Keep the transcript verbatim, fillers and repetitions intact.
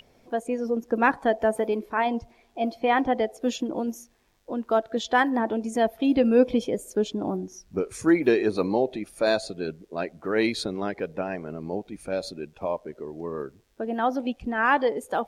was Jesus uns gemacht hat, dass er den Feind entfernt hat, der zwischen uns und Gott gestanden hat und dieser Friede möglich ist zwischen uns. But Friede is a multifaceted, like grace and like a diamond, a multifaceted topic or word. Aber genauso wie Gnade ist auch